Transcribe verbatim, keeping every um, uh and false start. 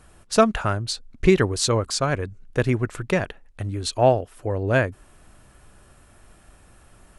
Sometimes Peter was so excited that he would forget and use all four legs.